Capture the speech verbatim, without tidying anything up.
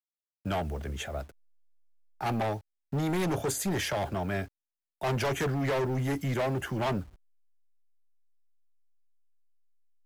نام برده می شود. اما نیمه نخستین شاهنامه، آنجا که رویارویی ایران و توران